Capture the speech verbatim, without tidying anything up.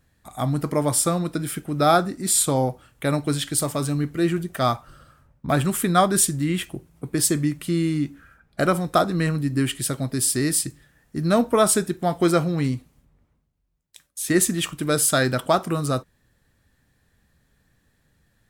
há muita provação, muita dificuldade e só, que eram coisas que só faziam me prejudicar. Mas no final desse disco, eu percebi que era vontade mesmo de Deus que isso acontecesse, e não para ser tipo uma coisa ruim. Se esse disco tivesse saído há quatro anos atrás,